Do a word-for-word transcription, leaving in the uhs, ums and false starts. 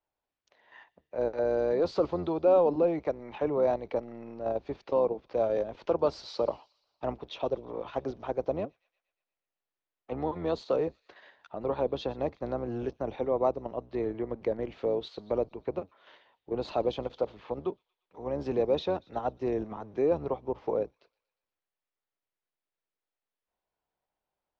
آه، يس الفندق ده والله كان حلو يعني، كان فيه فطار وبتاع يعني، فطار بس الصراحة انا ما كنتش حاضر حاجز بحاجة تانية. المهم يا اسطى ايه، هنروح يا باشا هناك ننام ليلتنا الحلوة بعد ما نقضي اليوم الجميل في وسط البلد وكده، ونصحى يا باشا نفطر في الفندق، وننزل يا باشا نعدي المعدية نروح بور فؤاد.